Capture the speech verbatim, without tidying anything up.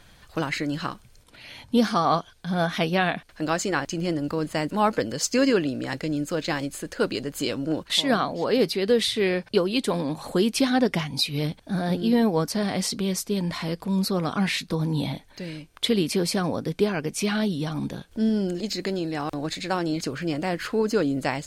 胡老师你好。你好，呃，海燕儿，很高兴啊，今天能够在墨尔本的 studio 里面啊，跟您做这样一次特别的节目。是啊，我也觉得是有一种回家的感觉，呃，嗯、因为我在 S B S 电台工作了二十多年，对，这里就像我的第二个家一样的。嗯，一直跟您聊，我是知道您九十年代初就已经在